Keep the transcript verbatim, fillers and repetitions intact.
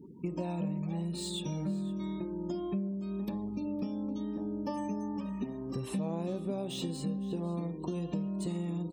that I missed her. The fire brushes the dark with a dance.